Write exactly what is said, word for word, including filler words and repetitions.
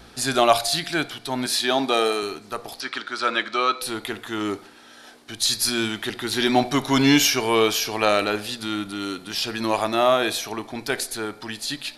disais dans l'article, tout en essayant d'apporter quelques anecdotes, quelques, petites, quelques éléments peu connus sur, sur la, la vie de, de, de Shabino Arana et sur le contexte politique